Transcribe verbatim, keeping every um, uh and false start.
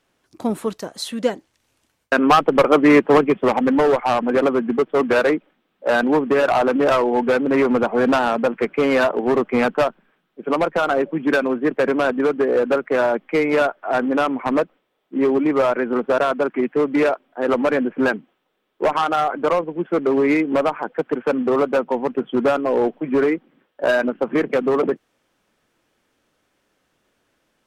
koonfurta Suudaan. maanta barqadii tobankii subaxnimo waxaa magaalada Juba soo gaaray wafdi heer caalami ah oo hogaaminayo madaxweynaha dalka Kenya Uhuru Kenyatta isla markaana ay ku jiraan wasiirka arrimaha dibadda ee dalka Kenya Amina Mohamed iyo waliba ra'iisul wasaaraha dalka Ethiopia Haile Mariam Desalegn. waxaana garoonka ku soo dhaweeyay madaxa ka tirsan dawladda koonfurta Suudaan oo ku jiray safiirka dawladda